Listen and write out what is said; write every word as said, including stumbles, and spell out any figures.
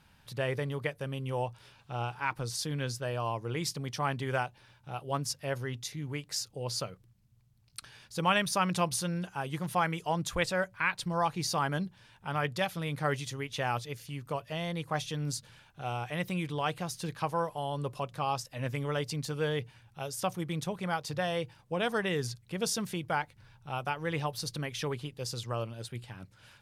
today, then you'll get them in your uh, app as soon as they are released. And we try and do that uh, once every two weeks or so. So my name's Simon Thompson. Uh, you can find me on Twitter at Meraki Simon, and I definitely encourage you to reach out if you've got any questions, uh, anything you'd like us to cover on the podcast, anything relating to the uh, stuff we've been talking about today, whatever it is, give us some feedback. Uh, that really helps us to make sure we keep this as relevant as we can.